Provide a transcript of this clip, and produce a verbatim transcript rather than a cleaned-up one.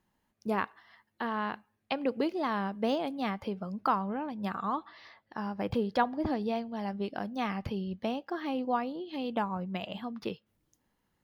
Dạ, à, em được biết là bé ở nhà thì vẫn còn rất là nhỏ. À, vậy thì trong cái thời gian mà làm việc ở nhà thì bé có hay quấy hay đòi mẹ không chị?